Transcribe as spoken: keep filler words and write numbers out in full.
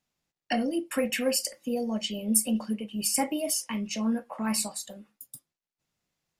Early preterist theologians included Eusebius and John Chrysostom.